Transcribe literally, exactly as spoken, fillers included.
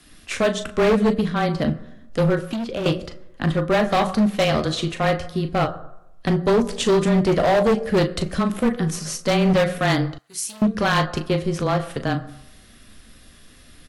trudged bravely behind him, though her feet ached and her breath often failed as she tried to keep up, and both children did all they could to comfort and sustain their friend, who seemed glad to give his life for them.